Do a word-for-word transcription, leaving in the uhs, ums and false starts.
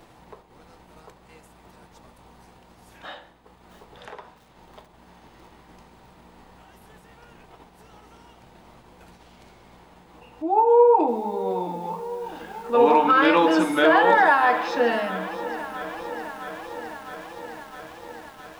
Ooh, a little, little middle to middle action.